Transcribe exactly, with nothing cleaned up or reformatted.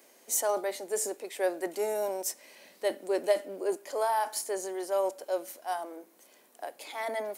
Celebrations. This is a picture of the dunes that would, that was collapsed as a result of um, a cannon